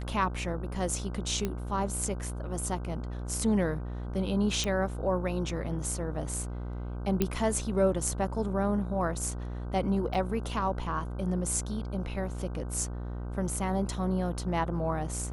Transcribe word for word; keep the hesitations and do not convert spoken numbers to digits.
capture because he could shoot five-sixths of a second sooner than any sheriff or ranger in the service, and because he rode a speckled roan horse that knew every cow path in the mesquite and pear thickets from San Antonio to Matamoros.